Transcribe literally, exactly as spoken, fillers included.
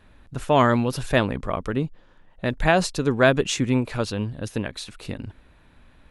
The farm was a family property, and passed to the rabbit-shooting cousin as the next of kin.